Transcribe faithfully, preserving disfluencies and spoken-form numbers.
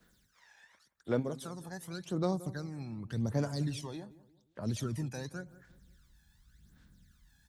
لما رحت اشتغلت في مكان فرنتشر ده، فكان كان مكان عالي شويه، عالي شويتين ثلاثه.